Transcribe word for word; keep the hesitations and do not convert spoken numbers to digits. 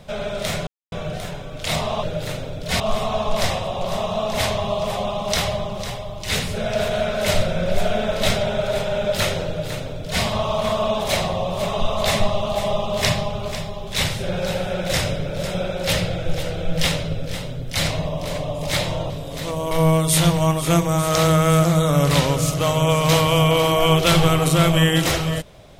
آسمان قمر افتاده بر زمین